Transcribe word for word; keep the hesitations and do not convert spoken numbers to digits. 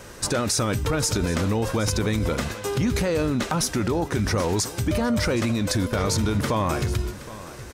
Just outside Preston in the northwest of England, U K-owned Astra Door Controls began trading in two thousand five.